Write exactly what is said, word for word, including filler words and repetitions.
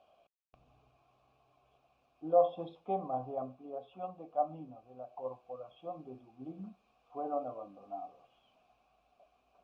Los esquemas de ampliación de caminos de la Corporación de Dublín fueron abandonados.